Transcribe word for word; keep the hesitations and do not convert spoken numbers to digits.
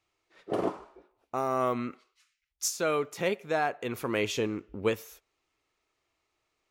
Um, so take that information with